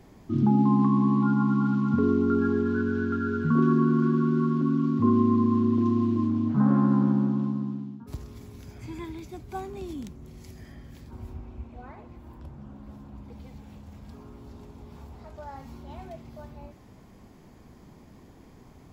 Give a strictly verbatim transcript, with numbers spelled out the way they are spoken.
Cesar, there's a bunny. What? How about a carrot for his